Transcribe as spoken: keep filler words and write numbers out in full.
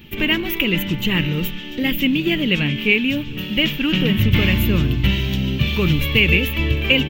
Esperamos que al escucharlos, la semilla del Evangelio dé fruto en su corazón. Con ustedes, el